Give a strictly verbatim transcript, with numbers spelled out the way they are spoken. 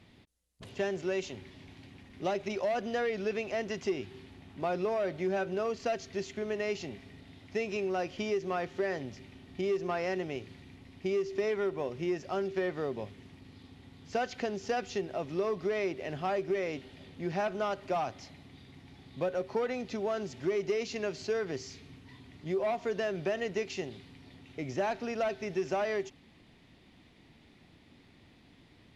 Translation. Like the ordinary living entity, my Lord, you have no such discrimination, thinking like he is my friend, he is my enemy, he is favorable, he is unfavorable. Such conception of low grade and high grade you have not got, but according to one's gradation of service, you offer them benediction, exactly like the desired